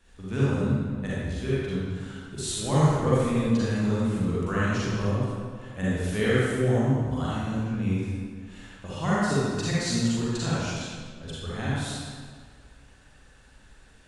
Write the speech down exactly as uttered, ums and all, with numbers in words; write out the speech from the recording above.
The villain and his victim, the swarth ruffian dangling from the branch above, and the fair form lying underneath, the hearts of the Texans were touched, as perhaps